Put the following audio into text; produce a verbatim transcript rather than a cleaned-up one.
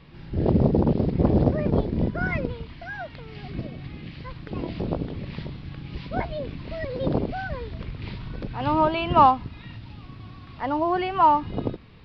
Anong huliin mo? Anong huhuliin mo?